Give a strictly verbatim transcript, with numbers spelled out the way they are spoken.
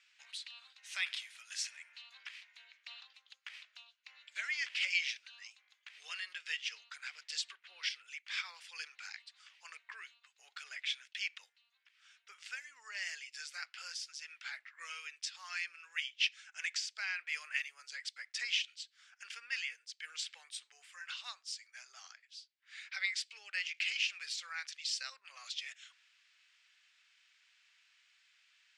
Thank you for listening. Very occasionally, one individual can have a disproportionately powerful impact on a group or collection of people. But very rarely does that person's impact grow in time and reach and expand beyond anyone's expectations, and for millions be responsible for enhancing their lives. Having explored education with Sir Anthony Selden last year,